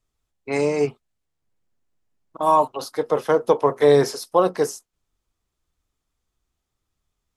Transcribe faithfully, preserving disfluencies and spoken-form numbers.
Ey, no, pues qué perfecto, porque se supone que es,